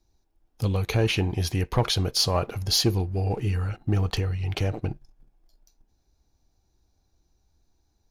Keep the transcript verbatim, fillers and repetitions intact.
The location is the approximate site of the Civil War era military encampment.